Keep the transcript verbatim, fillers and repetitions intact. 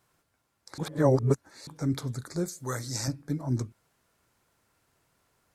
He took them to the cliff where he had been on the